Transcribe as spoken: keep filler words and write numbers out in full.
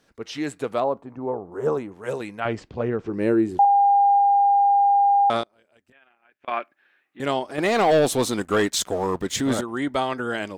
but she has developed into a really, really nice player for Mary's. Uh, again, I thought, you know, and Anna Oles wasn't a great scorer, but she was right. a rebounder and a